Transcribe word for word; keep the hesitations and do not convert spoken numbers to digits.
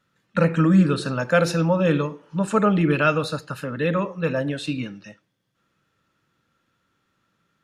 Recluidos en la cárcel Modelo, no fueron liberados hasta febrero del año siguiente.